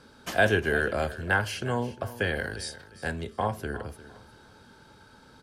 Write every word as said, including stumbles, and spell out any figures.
editor of "National Affairs" and the author of